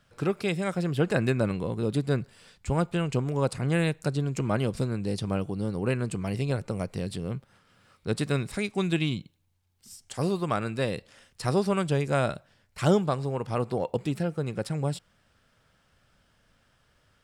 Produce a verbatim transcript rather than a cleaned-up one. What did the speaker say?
그렇게 생각하시면 절대 안 된다는 거. 어쨌든 종합병 전문가가 작년에까지는 좀 많이 없었는데 저 말고는 올해는 좀 많이 생겨났던 것 같아요 지금. 어쨌든 사기꾼들이 자소서도 많은데 자소서는 저희가 다음 방송으로 바로 또 업데이트 할 거니까 참고하시고